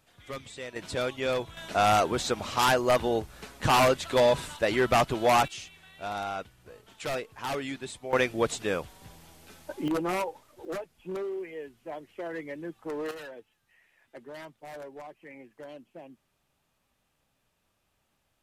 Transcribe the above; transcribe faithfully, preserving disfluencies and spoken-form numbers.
From San Antonio uh, with some high-level college golf that you're about to watch. Uh, Charlie, how are you this morning? What's new? You know, what's new is I'm starting a new career as a grandfather watching his grandson